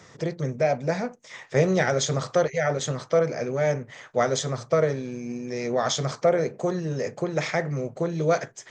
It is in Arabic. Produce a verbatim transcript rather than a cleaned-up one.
التريتمنت ده قبلها، فاهمني، علشان اختار ايه، علشان اختار الالوان، وعلشان اختار ال... وعشان اختار كل كل حجم وكل وقت